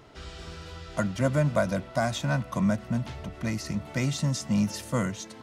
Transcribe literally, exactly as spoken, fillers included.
are driven by their passion and commitment to placing patients' needs first